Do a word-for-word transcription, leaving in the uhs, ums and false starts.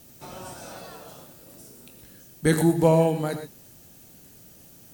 Begu ball, my